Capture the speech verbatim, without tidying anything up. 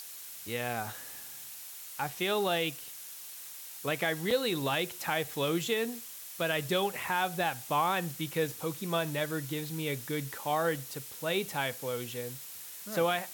Yeah. I feel like, like I really like Typhlosion, but I don't have that bond because Pokemon never gives me a good card to play Typhlosion. Right. So I,